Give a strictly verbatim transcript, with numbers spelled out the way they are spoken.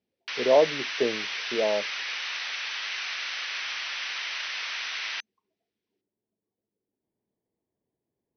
What are these things? He asked.